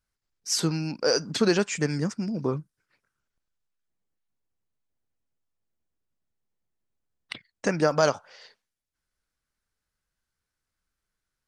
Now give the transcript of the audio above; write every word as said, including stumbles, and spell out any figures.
Ce... m- euh, toi déjà, tu l'aimes bien ce moment ou pas? T'aimes bien? Bah alors,